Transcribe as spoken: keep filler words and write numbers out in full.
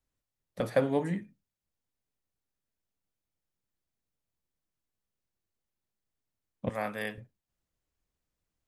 انت بتحب بابجي؟ ولا اعدادي؟